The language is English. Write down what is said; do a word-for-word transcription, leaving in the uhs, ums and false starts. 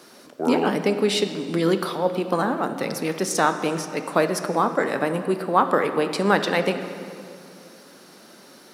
world? Yeah, I think we should really call people out on things. We have to stop being quite as cooperative. I think we cooperate way too much, and I think